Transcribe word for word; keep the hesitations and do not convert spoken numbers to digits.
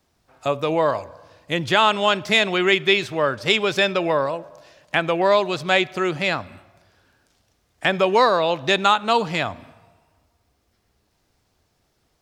of the world. In John one ten, we read these words, He was in the world, and the world was made through Him, and the world did not know Him.